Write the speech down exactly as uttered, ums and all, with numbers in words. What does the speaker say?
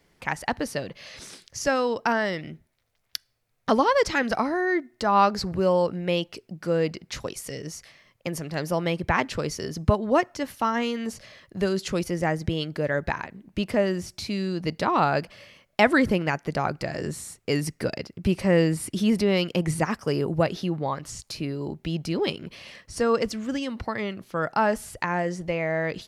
podcast episode. So, um, a lot of the times our dogs will make good choices and sometimes they'll make bad choices. But what defines those choices as being good or bad? Because to the dog, everything that the dog does is good because he's doing exactly what he wants to be doing. So it's really important for us as their